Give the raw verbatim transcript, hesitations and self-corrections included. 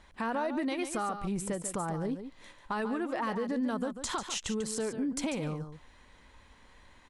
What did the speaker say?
Had I been Aesop, he said slyly, I would have added another touch to a certain tale.